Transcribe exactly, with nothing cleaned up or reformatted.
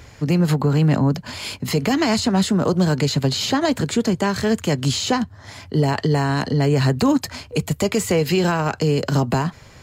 יהודים מבוגרים מאוד, וגם היה שם משהו מאוד מרגש, אבל שם ההתרגשות הייתה אחרת, כי הגישה ל- ל- ליהדות, את הטקס העבירה רבה,